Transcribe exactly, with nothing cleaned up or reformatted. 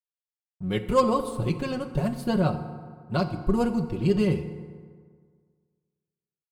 మెట్రోలో సైకిళ్లను తేనిస్తారా? నాకిప్పటి వరకు తెలియదే.